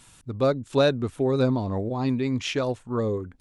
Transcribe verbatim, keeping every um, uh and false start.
The bug fled before them on a winding shelf road.